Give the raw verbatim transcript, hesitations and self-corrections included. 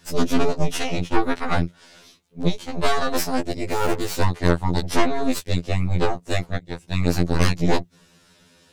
It's legitimately changed over time. We can now decide that you gotta be so careful, but generally speaking, we don't think regifting is a good idea.